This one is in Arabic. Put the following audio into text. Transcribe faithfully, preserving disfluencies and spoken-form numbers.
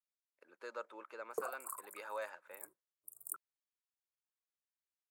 اللي تقدر تقول كده مثلا اللي بيهواها، فاهم؟